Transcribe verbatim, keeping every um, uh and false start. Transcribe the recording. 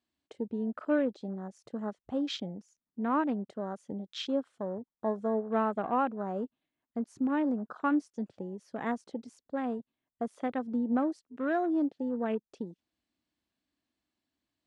to be encouraging us to have patience, nodding to us in a cheerful, although rather odd way, and smiling constantly so as to display a set of the most brilliantly white teeth.